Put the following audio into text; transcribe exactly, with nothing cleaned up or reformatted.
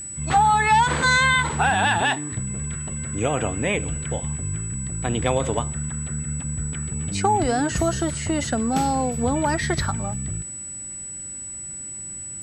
有人吗？哎哎哎！你要找那种货，那你跟我走吧。秋元说是去什么文玩市场了。